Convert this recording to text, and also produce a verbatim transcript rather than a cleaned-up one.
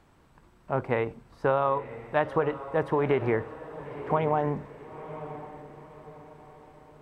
Okay, so that's what it, that's what we did here. twenty-one